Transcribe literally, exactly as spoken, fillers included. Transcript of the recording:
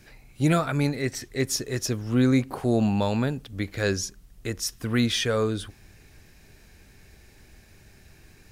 You know, I mean, it's it's it's a really cool moment because it's three shows